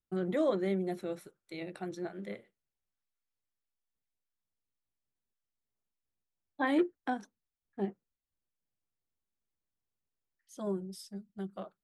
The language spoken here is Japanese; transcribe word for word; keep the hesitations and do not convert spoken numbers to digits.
あの寮でみんな過ごすっていう感じなんで。はい。あ、はい。そうなんですよ。なんか、